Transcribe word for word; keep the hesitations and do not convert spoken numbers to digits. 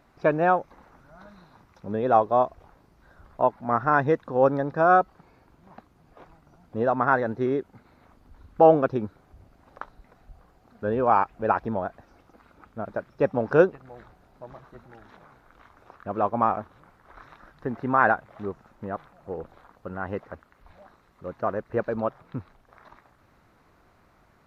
Channel วันนี้เราก็ออกมาหาเห็ดโคนกันครับนี่เรามาหากันที่โป้งกระทิงเดี๋ยวนี้ว่าเวลากี่โมงอะน่าจะเจ็ดโมงครึ่งประมาณเจ็ดโมงครับเราก็มาถึงที่ไม้แล้วอยู่นี่ครับโอ้คนหาเห็ดกันรถจอดได้เพียบไปหมด